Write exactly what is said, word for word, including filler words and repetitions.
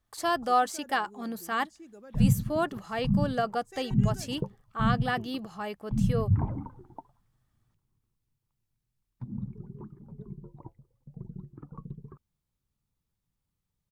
प्रत्यक्षदर्शीका अनुसार विस्फोट भएको लगत्तै पछि आगलागी भएको थियो।